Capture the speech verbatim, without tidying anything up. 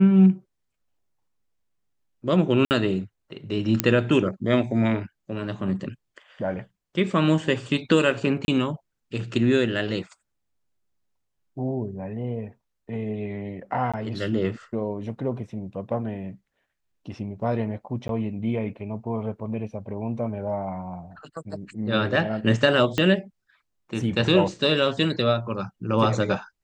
Mm, vamos con una de, de- de literatura. Veamos cómo, cómo andas con el tema. Dale. ¿Qué famoso escritor argentino escribió el Aleph? Uy, dale. Eh, ay, El eso, Aleph. yo, yo creo que si mi papá me, que si mi padre me escucha hoy en día y que no puedo responder esa pregunta, me va, ¿Ya me, está? me va- ¿No están las opciones? Te, Sí, te por aseguro que favor. si te doy las opciones te vas a acordar. Lo Sí, vas a sacar. amigo.